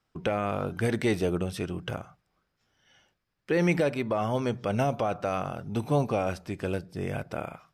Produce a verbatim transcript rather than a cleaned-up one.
روٹا، گھر کے جھگڑوں سے روٹھا، پریمکا کی باہوں میں پناہ پاتا، دکھوں کا استی کلش دے آتا۔